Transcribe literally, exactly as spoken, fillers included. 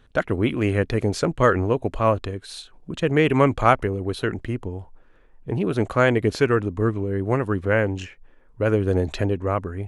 Doctor Wheatley had taken some part in local politics, which had made him unpopular with certain people, and he was inclined to consider the burglary one of revenge rather than intended robbery.